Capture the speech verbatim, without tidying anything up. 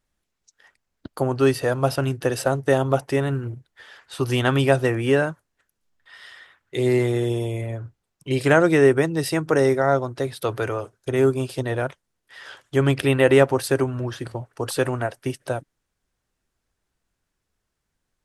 Como tú dices, ambas son interesantes, ambas tienen sus dinámicas de vida. eh, y claro que depende siempre de cada contexto, pero creo que en general yo me inclinaría por ser un músico, por ser un artista.